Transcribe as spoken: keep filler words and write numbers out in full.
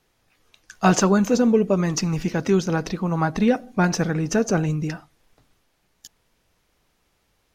Els següents desenvolupaments significatius de la trigonometria van ser realitzats a l'Índia.